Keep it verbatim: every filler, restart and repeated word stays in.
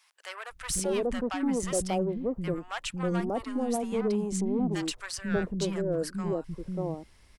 They would have perceived that by resisting, they were much more likely to lose the Indies than to preserve Giapuscoa.